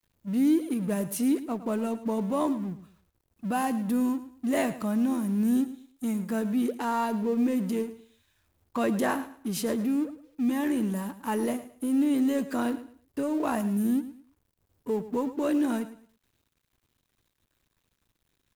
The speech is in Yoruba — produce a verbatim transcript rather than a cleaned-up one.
bí ìgbà tí ọ̀pọ̀lọpọ̀ bọ́ǹbù bá dún lẹ́ẹ̀kan náà ní nǹkan bíi aago méje kọjá ìṣẹ́jú mẹ́rìnlá alẹ́ inú ilé kan tó wà ní òpópónà